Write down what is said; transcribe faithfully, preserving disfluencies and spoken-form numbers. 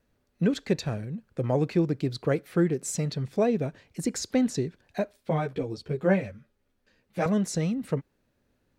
Nut ketone, the molecule that gives grapefruit its scent and flavour, is expensive at five dollars per gram. Valencine from